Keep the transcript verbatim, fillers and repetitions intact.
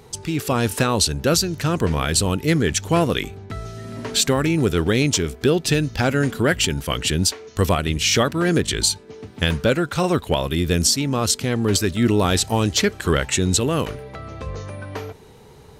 P five thousand doesn't compromise on image quality. Starting with a range of built-in pattern correction functions, providing sharper images and better color quality than C MOS cameras that utilize on-chip corrections alone.